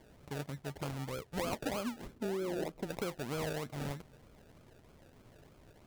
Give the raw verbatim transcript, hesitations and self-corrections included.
This is the time, but welcome to the perfect world.